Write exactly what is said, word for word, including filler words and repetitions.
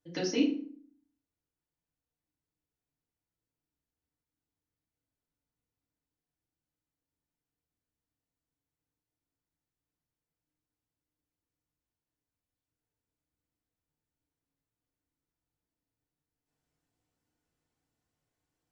¿Tú sí?